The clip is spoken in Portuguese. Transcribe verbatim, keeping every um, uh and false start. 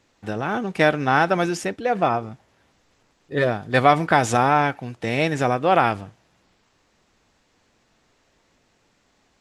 lá, não quero nada, mas eu sempre levava. É, levava um casaco, um tênis, ela adorava.